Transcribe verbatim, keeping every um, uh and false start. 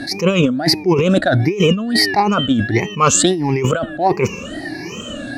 Estranho, mas polêmica dele não está na Bíblia, mas sim em um livro apócrifo.